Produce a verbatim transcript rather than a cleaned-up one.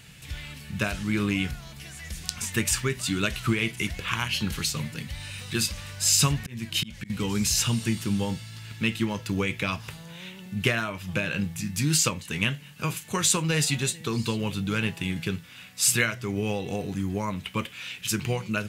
that really sticks with you, like create a passion for something, just something to keep you going, something to want, make you want to wake up, get out of bed and do something. And of course some days you just don't, don't want to do anything, you can stare at the wall all you want, but it's important that